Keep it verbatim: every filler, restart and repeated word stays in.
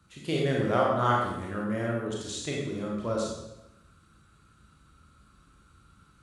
She came in without knocking, and her manner was distinctly unpleasant.